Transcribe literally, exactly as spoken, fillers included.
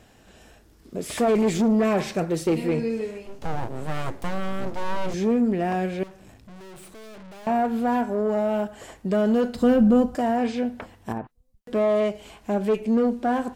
Ça et les jumelages quand c'est fait. Oui, oui, oui. Pour vingt ans de jumelage, le frère bavarois dans notre bocage, à paix avec nos partenaires.